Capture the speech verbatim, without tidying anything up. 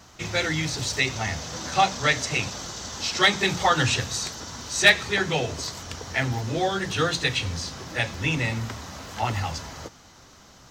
Better use of state land, cut red tape, strengthen partnerships, set clear goals, and reward jurisdictions that lean in on housing.